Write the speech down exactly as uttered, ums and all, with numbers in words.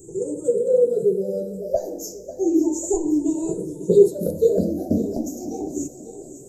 Over here, my good one. We have some nerve.